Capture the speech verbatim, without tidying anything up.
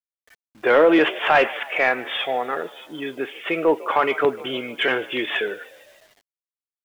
The earliest side-scan sonars used a single conical beam transducer.